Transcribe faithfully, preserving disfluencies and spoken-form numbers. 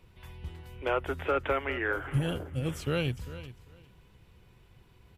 Now it's that time of year. Yeah, that's right. That's right.